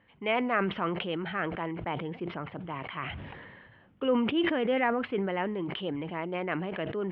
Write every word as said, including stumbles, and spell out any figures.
แนะนำสองเข็มห่างกัน แปดถึงสิบสอง สัปดาห์ค่ะกลุ่มที่เคยได้รับวัคซีนมาแล้วหนึ่งเข็มนะคะแนะนำให้กระตุ้น